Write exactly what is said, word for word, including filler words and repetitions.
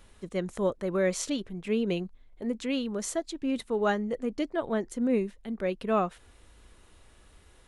of them thought they were asleep and dreaming, and the dream was such a beautiful one that they did not want to move and break it off.